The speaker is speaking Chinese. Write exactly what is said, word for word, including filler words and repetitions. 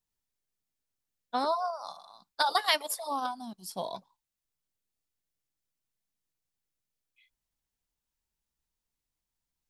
哦，那那还不错啊，那还不错。